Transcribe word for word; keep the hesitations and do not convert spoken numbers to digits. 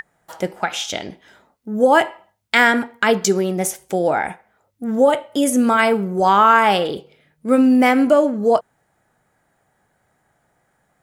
the question, what am I doing this for? What is my why? Remember what